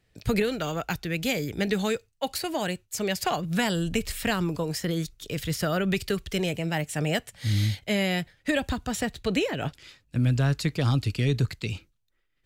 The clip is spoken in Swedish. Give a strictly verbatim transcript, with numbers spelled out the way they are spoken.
på grund av att du är gay. Men du har ju också varit, som jag sa, väldigt framgångsrik frisör och byggt upp din egen verksamhet. Mm. Eh, hur har pappa sett på det då? Nej, men där tycker jag, han tycker jag är duktig.